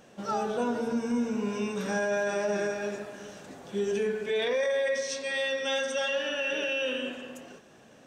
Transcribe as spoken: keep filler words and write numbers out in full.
कलम है फिर पेश नजर